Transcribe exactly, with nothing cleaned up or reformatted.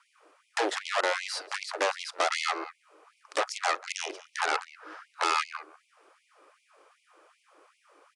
interiors, some buildings, but um, looks kind of pretty kind of um,